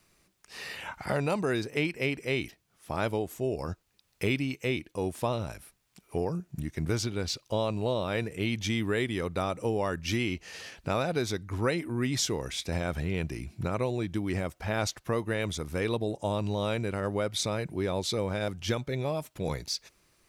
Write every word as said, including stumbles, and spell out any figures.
Our number is eight eight eight, five oh four, eight eight oh five. Or you can visit us online, a g radio dot org. Now, that is a great resource to have handy. Not only do we have past programs available online at our website, we also have jumping off points.